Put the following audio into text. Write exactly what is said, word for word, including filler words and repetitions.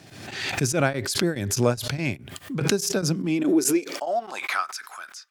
is that I experience less pain. But this doesn't mean it was the only consequence.